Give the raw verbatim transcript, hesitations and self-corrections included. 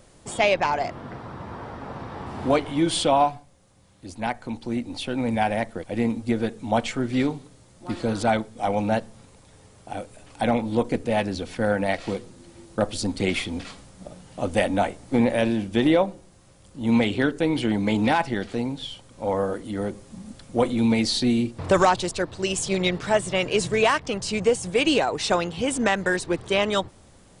say about it. What you saw is not complete and certainly not accurate. I didn't give it much review because I, I will not, I, I don't look at that as a fair and accurate representation of that night. In an edited video, you may hear things or you may not hear things, or you're, what you may see. The Rochester Police Union president is reacting to this video showing his members with Daniel